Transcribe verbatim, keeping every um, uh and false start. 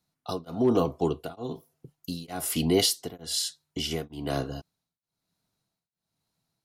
Al damunt el portal hi ha finestres geminades.